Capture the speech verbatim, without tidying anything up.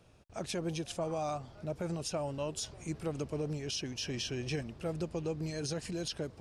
Akcja będzie trwała na pewno całą noc i prawdopodobnie jeszcze jutrzejszy dzień. Prawdopodobnie za chwileczkę